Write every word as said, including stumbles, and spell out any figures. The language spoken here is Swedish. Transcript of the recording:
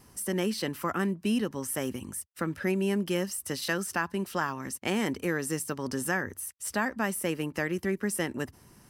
Destination for unbeatable savings, from premium gifts to show-stopping flowers and irresistible desserts. Start by saving thirty-three percent with